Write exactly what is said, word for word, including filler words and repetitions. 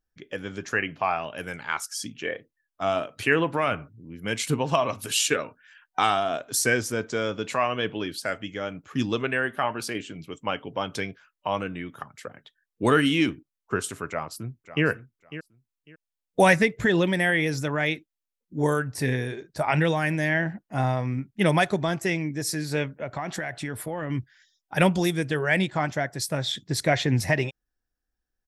and then the trading pile, and then ask C J. Uh, Pierre LeBrun, we've mentioned him a lot on the show, uh, says that uh, the Toronto Maple Leafs have begun preliminary conversations with Michael Bunting on a new contract. What are you, Christopher Johnson, Johnson hearing? Johnson, hearing? Well, I think preliminary is the right word to to underline there. Um, you know, Michael Bunting, this is a, a contract year for him. I don't believe that there were any contract dis- discussions heading